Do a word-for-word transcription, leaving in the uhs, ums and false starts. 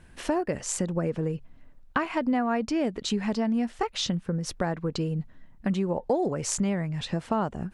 "Fergus," said Waverley, "I had no idea that you had any affection for Miss Bradwardine, and you were always sneering at her father."